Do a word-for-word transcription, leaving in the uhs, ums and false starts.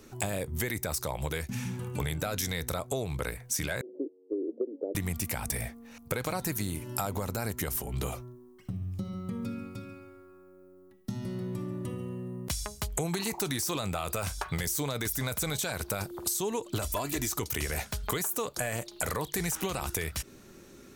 È Verità Scomode, un'indagine tra ombre, silenzi e verità dimenticate. Preparatevi a guardare più a fondo. Un biglietto di sola andata, nessuna destinazione certa, solo la voglia di scoprire. Questo è Rotte Inesplorate.